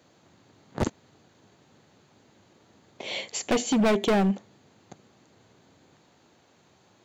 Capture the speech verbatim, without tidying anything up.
спасибо океан